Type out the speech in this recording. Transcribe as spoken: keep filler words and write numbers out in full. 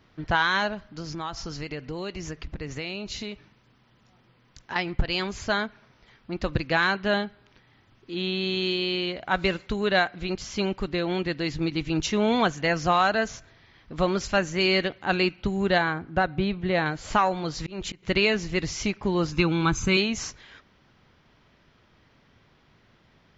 dos nossos vereadores aqui presentes, a imprensa, muito obrigada. E abertura vinte e cinco de um de dois mil e vinte e um, às dez horas. Vamos fazer a leitura da Bíblia, Salmos vinte e três, versículos de um a seis.